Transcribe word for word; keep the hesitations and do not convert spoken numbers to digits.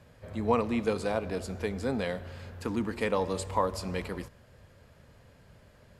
You want to leave ththose additives and things in there to lubricate all those parts and make everything